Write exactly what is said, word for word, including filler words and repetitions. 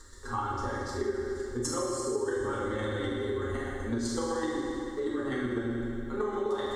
context here. It's an old story about a man named Abraham. In this story, Abraham lived a normal life.